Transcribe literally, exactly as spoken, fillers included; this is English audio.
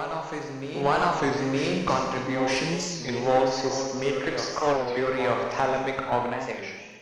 One of his main, One of his main contributions involves his matrix core theory of thalamic organization.